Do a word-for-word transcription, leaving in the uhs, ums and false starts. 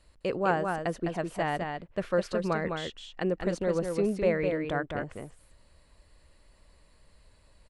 It was, it was as we as have we said, said, the first, the first of, March, of March, and the prisoner, and the prisoner was soon buried, buried in darkness. darkness.